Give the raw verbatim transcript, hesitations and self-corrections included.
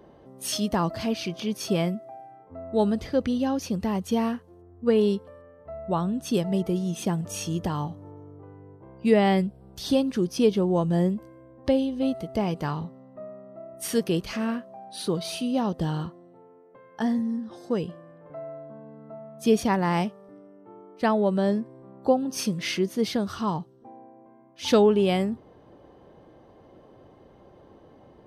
祈祷开始之前，我们特别邀请大家为王姐妹的意向祈祷，愿天主借着我们卑微的代祷，赐给她所需要的恩惠。接下来，让我们恭请十字圣号，收敛